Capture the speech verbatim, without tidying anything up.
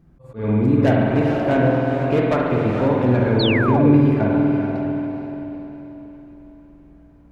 Fue un militar mexicano que participó en la Revolución Mexicana.